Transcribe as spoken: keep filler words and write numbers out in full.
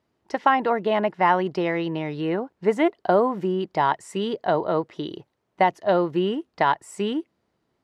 To find Organic Valley Dairy near you, visit O V dot coop. That's O V dot coop.